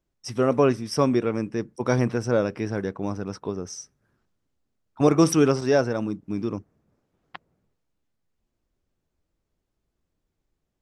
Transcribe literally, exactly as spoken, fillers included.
Si fuera un apocalipsis zombie, realmente poca gente será la que sabría cómo hacer las cosas. Cómo reconstruir la sociedad será muy, muy duro.